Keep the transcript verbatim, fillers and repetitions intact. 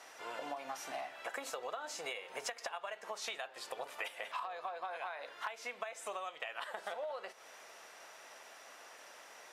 思いますね。逆にちょっとモダン誌でめちゃくちゃ暴れてほしいなってちょっと思ってて、はいはいはいはい、配信映えしそうだなみたいな。そうです